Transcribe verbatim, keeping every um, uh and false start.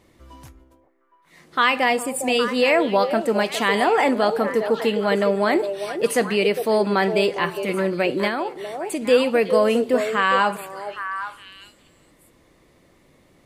Hi guys, it's May here. Welcome to my channel and welcome to Cooking one oh one. It's a beautiful Monday afternoon right now. Today we're going to have